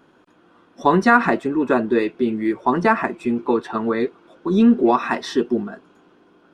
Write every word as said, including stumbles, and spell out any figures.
皇家海军陆战队并与皇家海军构成为英国海事部门。